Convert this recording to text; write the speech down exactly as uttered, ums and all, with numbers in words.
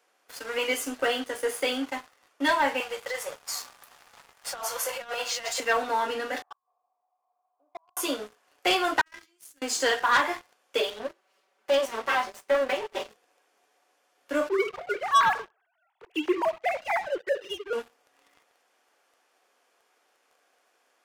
Você vai vender cinquenta, sessenta, não vai vender trezentos. Só se você realmente já tiver um nome no mercado. Então, assim, tem vantagens na editora paga? Tem. Tem desvantagens? Também tem. Procure.